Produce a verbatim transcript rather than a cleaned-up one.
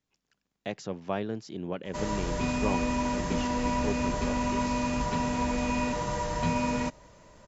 Acts of violence in whatever name is wrong, and we should be open about this.